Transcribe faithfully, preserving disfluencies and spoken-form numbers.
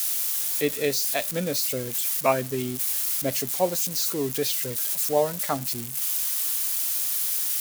It is administered by the Metropolitan School District of Warren County.